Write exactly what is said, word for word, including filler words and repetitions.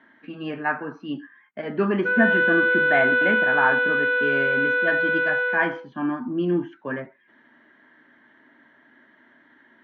finirla così, ehm, dove le spiagge sono più belle tra l'altro, perché le spiagge di Cascais sono minuscole.